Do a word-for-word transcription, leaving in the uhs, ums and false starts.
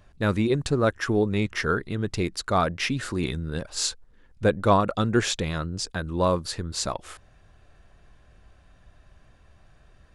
Now the intellectual nature imitates God chiefly in this, that God understands and loves himself.